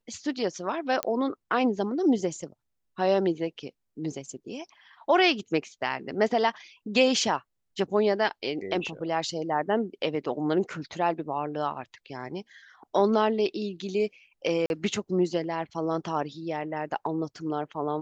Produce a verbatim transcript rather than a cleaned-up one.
stüdyosu var ve onun aynı zamanda müzesi var. Hayao Miyazaki Müzesi diye. Oraya gitmek isterdim. Mesela geisha. Japonya'da en, en Geisha. popüler şeylerden, evet, onların kültürel bir varlığı artık yani. Onlarla ilgili e, birçok müzeler falan, tarihi yerlerde anlatımlar falan